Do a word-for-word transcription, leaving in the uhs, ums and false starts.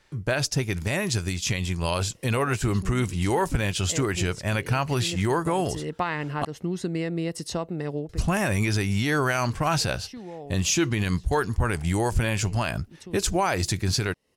best take advantage of these changing laws in order to improve your financial stewardship and accomplish your goals. Planning is a year-round process and should be an important part of your financial plan. It's wise to consider